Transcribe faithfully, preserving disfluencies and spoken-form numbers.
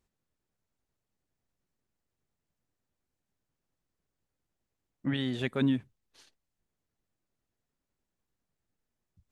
Oui, j'ai connu.